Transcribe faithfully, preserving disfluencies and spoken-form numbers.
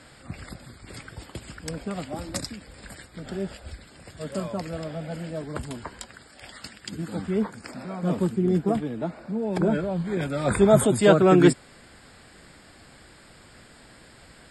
Buonasera, ho saltato per andare via con la foto. După ce? N-a fost nimic? Da? Nu, nu, eram bine, dar... Sunt asociat la îngăsit.